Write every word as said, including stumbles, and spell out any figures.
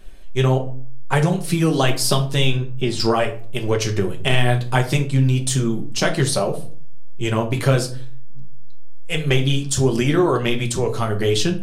you know, I don't feel like something is right in what you're doing. And I think you need to check yourself, you know, because it may be to a leader or maybe to a congregation.